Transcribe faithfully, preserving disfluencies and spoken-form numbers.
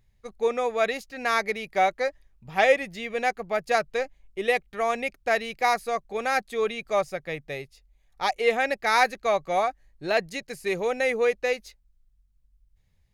कोनो वरिष्ठ नागरिकक भरि जीवनक बचत इलेक्ट्रॉनिक तरीकासँ कोना चोरी कऽ सकैत अछि आ एहन काज कऽ कऽ लज्जित सेहो नहि होइत अछि?